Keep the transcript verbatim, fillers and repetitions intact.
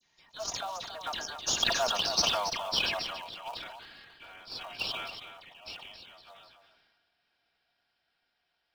Zostało wydane certyfikatów. Zostało ponad sześć milionów złotych. Są jeszcze